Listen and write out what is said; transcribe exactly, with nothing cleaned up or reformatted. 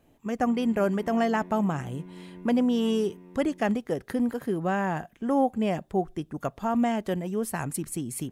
ไม่ต้องดิ้นรนไม่ต้องไล่ล่าเป้าหมายมันยังมีพฤติกรรมที่เกิดขึ้นก็คือว่าลูกเนี่ยผูกติดอยู่กับพ่อแม่จนอายุสามสิบ สี่สิบ